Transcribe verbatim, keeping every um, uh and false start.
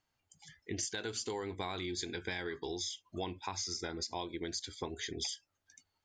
Instead of storing values into variables, one passes them as arguments to functions.